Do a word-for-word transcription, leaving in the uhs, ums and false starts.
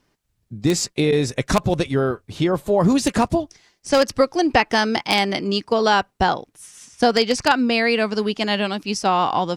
this is a couple that you're here for. Who's the couple? So it's Brooklyn Beckham and Nicola Beltz. So they just got married over the weekend. I don't know if you saw all the